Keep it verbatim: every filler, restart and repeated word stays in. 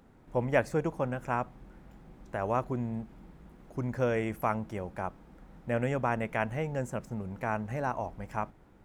ผมอยากช่วยทุกคนนะครับแต่ว่าคุณคุณเคยฟังเกี่ยวกับแนวนโยบายในการให้เงินสนับสนุนการให้ลาออกไหมครับ